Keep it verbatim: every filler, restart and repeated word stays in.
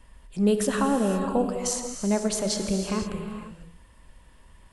It makes a holiday in Colchis whenever such a thing happens.